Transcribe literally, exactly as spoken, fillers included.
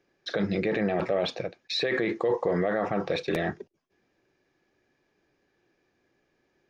ning erinevad lavastajad. See kõik kokku on väga fantastiline.